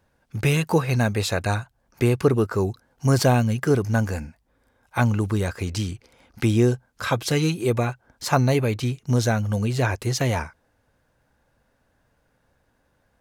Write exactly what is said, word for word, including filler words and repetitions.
बे गहेना बेसादआ बे फोरबोखौ मोजाङै गोरोबनांगोन। आं लुबैयाखै दि बेयो खाबजायै एबा सान्नाय बायदि मोजां नङै जाहाते जाया।